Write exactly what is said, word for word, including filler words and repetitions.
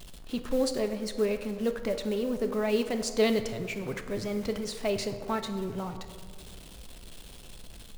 He paused over his work and looked at me with a grave and stern attention which presented his face in quite a new light.